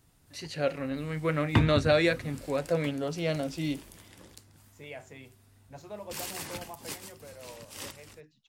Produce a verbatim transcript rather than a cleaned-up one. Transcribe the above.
Chicharrón es muy bueno y no sabía que en Cuba también lo hacían así. Sí, así. Nosotros lo cortamos un poco más pequeño, pero es este chicharrón.